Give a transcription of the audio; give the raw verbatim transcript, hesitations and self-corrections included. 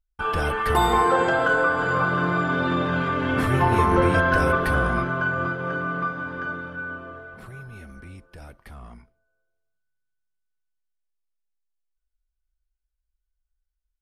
dot com. premium beat dot com. premium beat dot com.